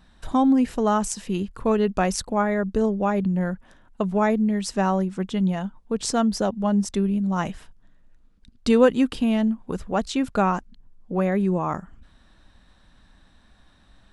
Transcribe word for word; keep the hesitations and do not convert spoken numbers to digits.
Homely philosophy quoted by Squire Bill Widener of Widener's Valley, Virginia, which sums up one's duty in life. Do what you can with what you've got, where you are.